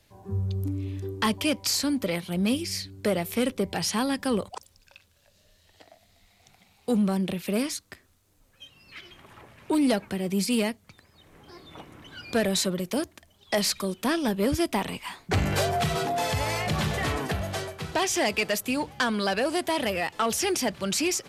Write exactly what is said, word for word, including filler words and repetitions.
Aquests són tres remeis per a fer-te passar la calor. Un bon refresc, un lloc paradisíac, però sobretot escoltar la veu de Tàrrega. Passa aquest estiu amb La Veu de Tàrrega, al cent set punt sis